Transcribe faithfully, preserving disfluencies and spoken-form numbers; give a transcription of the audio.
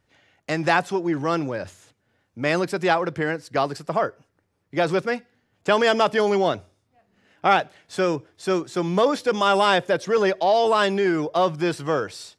And that's what we run with. Man looks at the outward appearance, God looks at the heart. You guys with me? Tell me I'm not the only one. Yeah. All right, so, so, so most of my life, that's really all I knew of this verse.